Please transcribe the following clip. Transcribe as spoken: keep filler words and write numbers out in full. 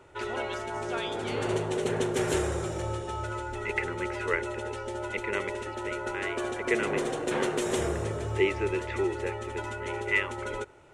Economics for activists. Economics is being made. Economics is being made. These are the tools activists need now.